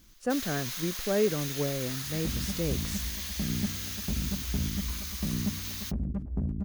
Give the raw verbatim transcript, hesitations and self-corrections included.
Sometimes we played on the way and made mistakes.